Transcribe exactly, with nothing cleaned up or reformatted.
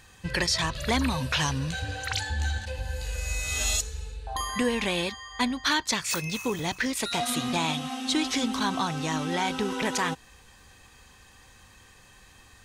กระชับและหมองคล้ำด้วยเรดอนุภาพจากสนญี่ปุ่นและพืชสกัดสีแดงช่วยคืนความอ่อนเยาว์และดูกระจ่าง